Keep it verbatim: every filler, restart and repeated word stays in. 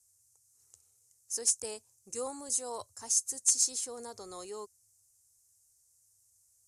そして業務上過失致死傷などの要